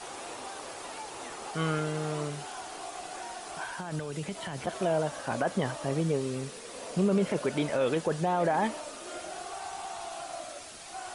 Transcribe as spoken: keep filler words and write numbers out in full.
Ừm, Hà Nội thì khách sạn chắc là, là khá đắt nhỉ, tại vì những nhưng mà mình phải quyết định ở cái quận nào đã.